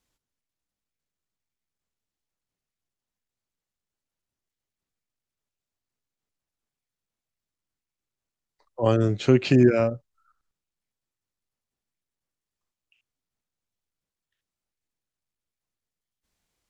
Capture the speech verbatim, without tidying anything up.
Aynen, çok iyi ya.